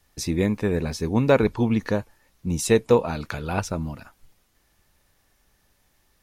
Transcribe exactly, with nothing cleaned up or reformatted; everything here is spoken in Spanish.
Presidente de la Segunda República Niceto Alcalá Zamora.